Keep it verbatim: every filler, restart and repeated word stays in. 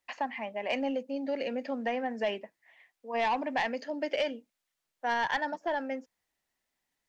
أحسن حاجة، لإن الاتنين دول قيمتهم دايمًا زايدة، وعمر ما قيمتهم بتقل، فأنا مثلًا من